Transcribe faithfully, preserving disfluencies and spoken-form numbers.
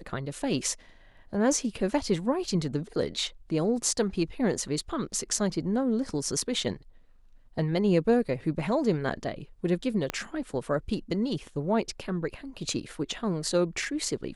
kind of face, and as he curvetted right into the village, the old stumpy appearance of his pumps excited no little suspicion, and many a burgher who beheld him that day would have given a trifle for a peep beneath the white cambric handkerchief which hung so obtrusively